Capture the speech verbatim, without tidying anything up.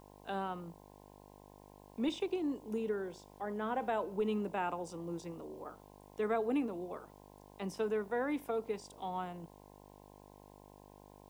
Um, Michigan leaders are not about winning the battles and losing the war. They're about winning the war. And so they're very focused on